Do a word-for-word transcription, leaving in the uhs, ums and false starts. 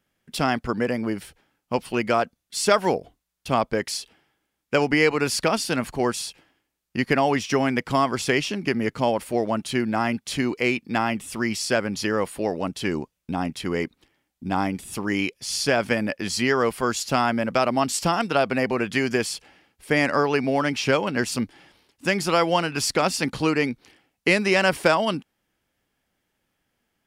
time permitting, we've hopefully got several topics that we'll be able to discuss. And, of course, you can always join the conversation. Give me a call at four one two, nine two eight, nine three seven zero, four one two, nine two eight, nine three seven zero. First time in about a month's time that I've been able to do this fan early morning show, and there's some things that I want to discuss, including in the N F L. And